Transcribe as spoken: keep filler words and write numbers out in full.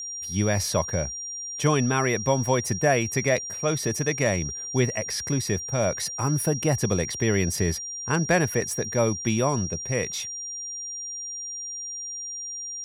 U S Soccer. Join Marriott Bonvoy today to get closer to the game with exclusive perks, unforgettable experiences, and benefits that go beyond the pitch.